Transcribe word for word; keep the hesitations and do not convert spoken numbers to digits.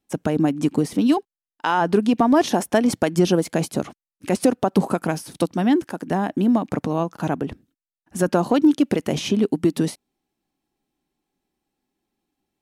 поймать дикую свинью, а другие помладше остались поддерживать костер. Костер потух как раз в тот момент, когда мимо проплывал корабль. Зато охотники притащили убитую свинью.